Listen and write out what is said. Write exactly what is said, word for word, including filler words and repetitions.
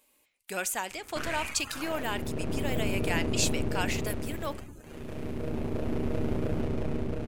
Görselde fotoğraf çekiliyorlar gibi bir araya gelmiş ve karşıda bir nokta